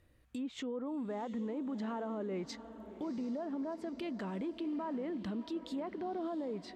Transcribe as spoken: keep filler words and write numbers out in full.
ई showroom वैध नहीं बुझा रहल अछि। ओ डीलर हमरा सबके गाड़ी किनबा लेल धमकी किएक दऽ रहल अछि?